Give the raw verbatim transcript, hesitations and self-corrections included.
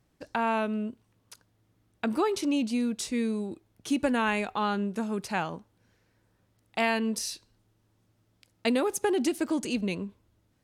Um, I'm going to need you to keep an eye on the hotel. And I know it's been a difficult evening,